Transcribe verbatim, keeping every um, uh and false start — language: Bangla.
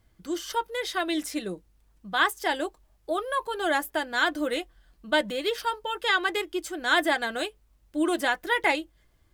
দুঃস্বপ্নের শামিল ছিল! বাস চালক অন্য কোনও রাস্তা না ধরে বা দেরি সম্পর্কে আমাদের কিছু না জানানোয় পুরো যাত্রাটাই